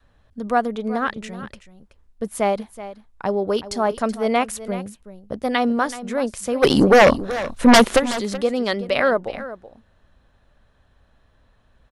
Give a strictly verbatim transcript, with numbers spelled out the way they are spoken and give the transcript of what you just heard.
The brother did not drink, but said, I will wait till I come to the next spring, but then I must drink, say what you will, for my thirst is getting unbearable.